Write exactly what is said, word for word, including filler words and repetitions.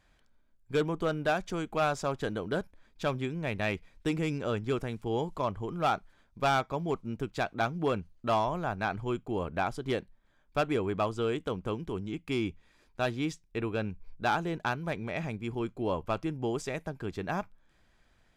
Gần một tuần đã trôi qua sau trận động đất. Trong những ngày này, tình hình ở nhiều thành phố còn hỗn loạn và có một thực trạng đáng buồn, đó là nạn hôi của đã xuất hiện. Phát biểu với báo giới, Tổng thống Thổ Nhĩ Kỳ Tayyip Erdogan đã lên án mạnh mẽ hành vi hôi của và tuyên bố sẽ tăng cường trấn áp.